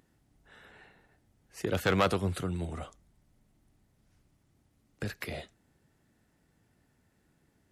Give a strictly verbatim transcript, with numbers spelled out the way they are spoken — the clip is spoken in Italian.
Si era fermato contro il muro. Perché?